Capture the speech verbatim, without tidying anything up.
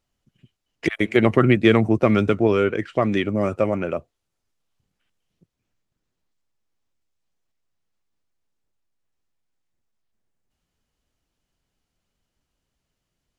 que, que nos permitieron justamente poder expandirnos de esta manera.